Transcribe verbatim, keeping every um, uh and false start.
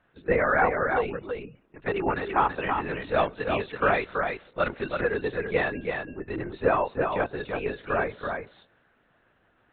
They are outwardly. If anyone is confident in himself that he is Christ, let him consider this again within himself, that just as he is Christ.